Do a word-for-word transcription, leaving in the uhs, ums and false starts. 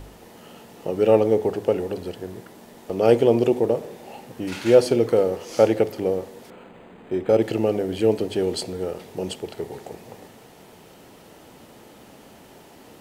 విరాళంగా కోటి రూపాయలు ఇవ్వడం జరిగింది. నాయకులందరూ కూడా ఈ క్రియాశీలక కార్యకర్తల ఈ కార్యక్రమాన్ని విజయవంతం చేయవలసిందిగా మనస్ఫూర్తిగా కోరుకుంటున్నాను.